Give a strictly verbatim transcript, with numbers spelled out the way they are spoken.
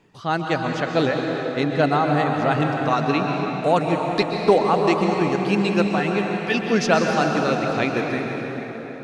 खान के हमशक्ल है, इनका नाम है इब्राहिम कादरी और ये टिकटॉक आप देखेंगे तो यकीन नहीं कर पाएंगे, बिल्कुल शाहरुख खान की तरह दिखाई देते हैं।